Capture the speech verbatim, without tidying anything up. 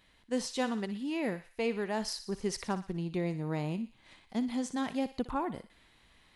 This gentleman here favored us with his company during the rain, and has not yet departed.